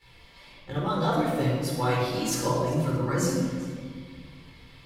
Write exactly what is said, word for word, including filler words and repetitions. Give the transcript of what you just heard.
and among other things, why he's calling for the resignation.